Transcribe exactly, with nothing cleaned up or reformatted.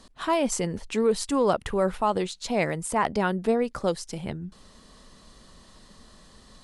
Hyacinth drew a stool up to her father's chair and sat down very close to him.